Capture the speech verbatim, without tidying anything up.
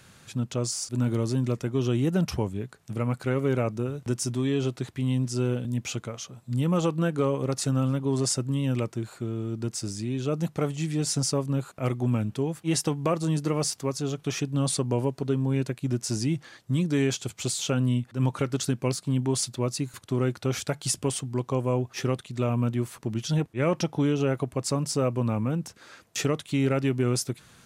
na czas wynagrodzeń, dlatego że jeden człowiek w ramach Krajowej Rady decyduje, że tych pieniędzy nie przekaże. Nie ma żadnego racjonalnego uzasadnienia dla tych decyzji, żadnych prawdziwie sensownych argumentów. Jest to bardzo niezdrowa sytuacja, że ktoś jednoosobowo podejmuje takich decyzji. Nigdy jeszcze w przestrzeni demokratycznej Polski nie było sytuacji, w której ktoś w taki sposób blokował środki dla mediów publicznych. Ja oczekuję, że jako płacący abonament środki Radio Białystok